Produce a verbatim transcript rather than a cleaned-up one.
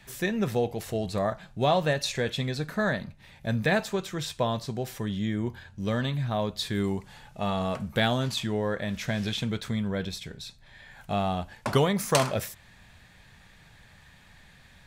thin the vocal folds are while that stretching is occurring. And that's what's responsible for you learning how to uh, balance your and transition between registers. Uh, going from a